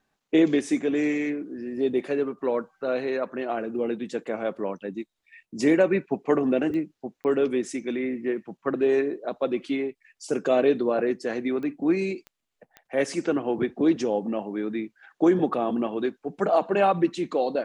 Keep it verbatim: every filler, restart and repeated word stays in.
ਇਹ ਬੇਸਿਕਲੀ ਜੇ ਦੇਖਿਆ ਜਾਵੇ ਪਲਾਟ ਤਾਂ ਇਹ ਆਪਣੇ ਆਲੇ ਦੁਆਲੇ ਤੋਂ ਚੱਕਿਆ ਹੋਇਆ ਪਲਾਟ ਹੈ ਜੀ। ਜਿਹੜਾ ਵੀ ਫੁੱਫੜ ਹੁੰਦਾ ਨਾ ਜੀ, ਫੁੱਫੜ ਬੇਸਿਕਲੀ ਜੇ ਫੁੱਫੜ ਦੇ ਆਪਾਂ ਦੇਖੀਏ ਸਰਕਾਰੇ ਦੁਆਰੇ ਚਾਹੀਦੀ ਉਹਦੀ ਕੋਈ ਹੈਸੀਅਤ ਨਾ ਹੋਵੇ, ਕੋਈ ਜੋਬ ਨਾ ਹੋਵੇ, ਉਹਦੀ ਕੋਈ ਮੁਕਾਮ ਨਾ ਹੋਵੇ, ਫੁੱਫੜ ਆਪਣੇ ਆਪ ਵਿੱਚ ਹੀ ਕੌਦ ਹੈ।